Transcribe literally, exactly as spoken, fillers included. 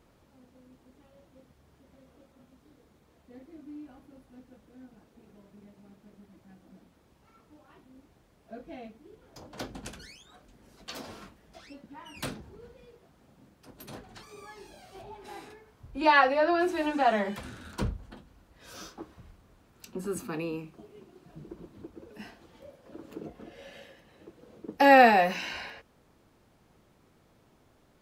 There could be also switch up there on that table if you guys want to put different kinds on it. Oh, I do. Okay. Yeah, the other one's been better. This is funny. Uh.